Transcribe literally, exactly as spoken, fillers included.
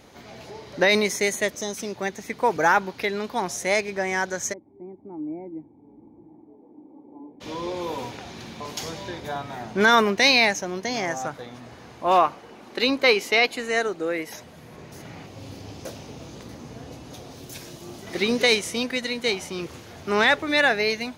Da N C setecentos e cinquenta ficou brabo, que ele não consegue ganhar da setecentos na média. Faltou, faltou chegar na... Não, não tem essa, não tem ah, essa. Tem. Ó, trinta e sete zero dois. trinta e cinco e trinta e cinco. Não é a primeira vez, hein?